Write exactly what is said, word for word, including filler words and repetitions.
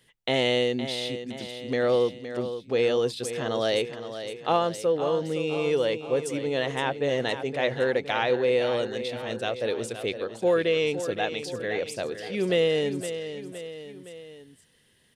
And, and she, and Meryl, Meryl the whale is just kind of like, like, oh, I'm so lonely. Like, what's even going to happen? I think I heard a guy whale. And then she finds out that it was a fake recording. So that makes her very upset with humans.